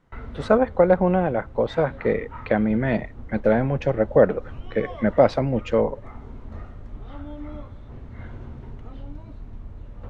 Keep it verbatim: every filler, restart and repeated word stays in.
¿Tú sabes cuál es una de las cosas que, que a mí me, me trae muchos recuerdos? Que me pasa mucho. Vámonos, vámonos, vámonos.